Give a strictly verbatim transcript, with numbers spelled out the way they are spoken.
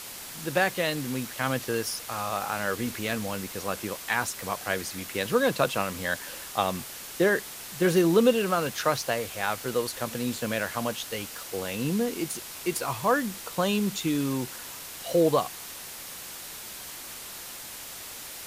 the back end, and we commented this uh, on our V P N one because a lot of people ask about privacy V P Ns. We're going to touch on them here. Um, there, there's a limited amount of trust I have for those companies, no matter how much they claim. It's it's a hard claim to hold up.